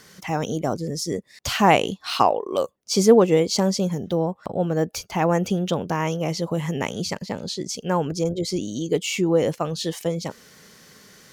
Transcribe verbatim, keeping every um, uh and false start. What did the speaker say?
台湾医疗真的是太好了。其实我觉得相信很多我们的台湾听众大家应该是会很难以想象的事情，那我们今天就是以一个趣味的方式分享。